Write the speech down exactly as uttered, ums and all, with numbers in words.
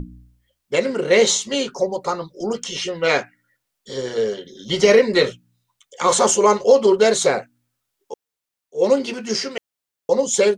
Benim resmi komutanım, ulu kişim ve e, liderimdir. Asas olan odur derse onun gibi düşünmeyin. Onun sevdiği